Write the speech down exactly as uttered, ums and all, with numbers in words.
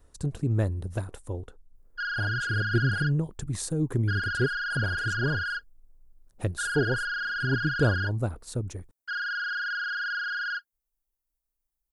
instantly mend that fault, and she had bidden him not to be so communicative about his wealth. Henceforth he would be dumb on that subject.